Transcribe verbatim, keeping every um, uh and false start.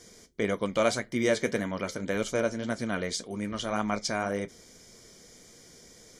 pero con todas las actividades que tenemos, las treinta y dos federaciones nacionales, unirnos a la marcha de